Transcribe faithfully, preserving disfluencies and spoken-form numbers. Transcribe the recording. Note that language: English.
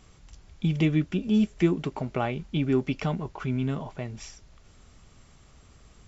if they repeatedly fail to comply it will become a criminal offence